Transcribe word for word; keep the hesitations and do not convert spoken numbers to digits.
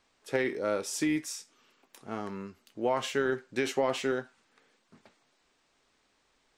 ta uh, seats, um, washer, dishwasher,